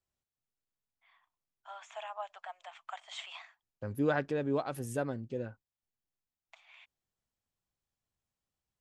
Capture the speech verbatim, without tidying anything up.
اه الصراحة برضه جامدة، فكرتش فيها. كان في واحد كده بيوقف الزمن كده.